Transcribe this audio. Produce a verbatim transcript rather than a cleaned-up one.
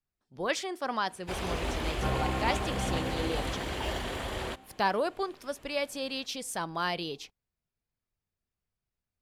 Больше информации вы сможете найти в подкасте Ксении Левченко. Второй пункт восприятия речи – сама речь.